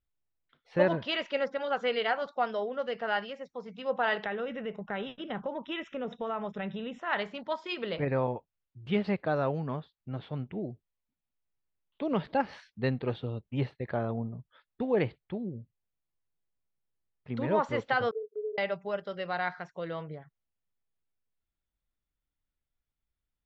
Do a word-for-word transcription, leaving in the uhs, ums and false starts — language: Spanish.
¿Cómo Ser, quieres que no estemos acelerados cuando uno de cada diez es positivo para el caloide de cocaína? ¿Cómo quieres que nos podamos tranquilizar? Es imposible. pero diez de cada uno no son tú. Tú no estás dentro de esos diez de cada uno. Tú eres tú. Tú no Primero has estado preocupa. dentro del aeropuerto de Barajas, Colombia.